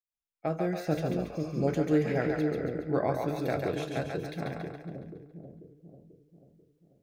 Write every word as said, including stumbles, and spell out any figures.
Other settlements, notably Harrisburg, were also established at this time.